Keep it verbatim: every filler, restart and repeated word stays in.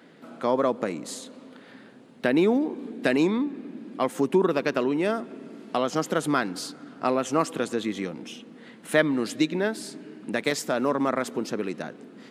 que obre el país. Teniu, tenim el futur de Catalunya a les nostres mans, a les nostres decisions. Fem-nos dignes d'aquesta enorme responsabilitat.